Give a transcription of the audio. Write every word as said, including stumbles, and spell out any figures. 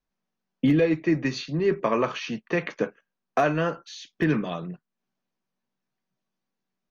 Il a été dessiné par l'architecte Alain Spilman.